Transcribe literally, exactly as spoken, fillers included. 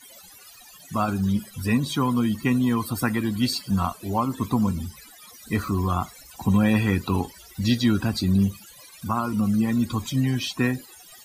バールに全焼の生贄を捧げる儀式が終わるとともに、エフーはこの衛兵と侍従たちにバールの宮に突入して